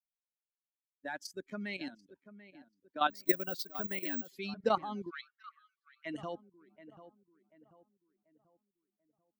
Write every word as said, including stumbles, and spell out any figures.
That's the command. That's the command. God's given us a command. Feed the hungry and help and help and help.